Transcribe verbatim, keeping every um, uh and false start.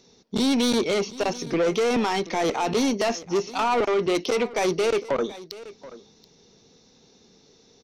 Ili estas gregemaj kaj aliĝas ĝis aroj de kelkaj dekoj.